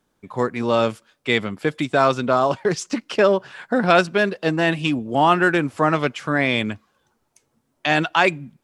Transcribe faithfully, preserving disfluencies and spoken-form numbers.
Courtney Love gave him fifty thousand dollars to kill her husband, and then he wandered in front of a train. And I